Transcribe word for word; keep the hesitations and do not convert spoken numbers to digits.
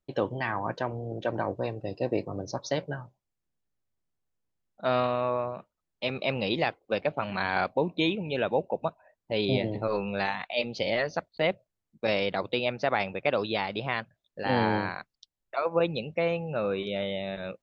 ý tưởng nào ở trong trong đầu của em về cái việc mà mình sắp xếp nó không? Ờ, em em nghĩ là về cái phần mà bố trí cũng như là bố cục á, thì Ừ. thường là em sẽ sắp xếp về, đầu tiên em sẽ bàn về cái độ dài đi ha, Ừ. là đối với những cái người ờ,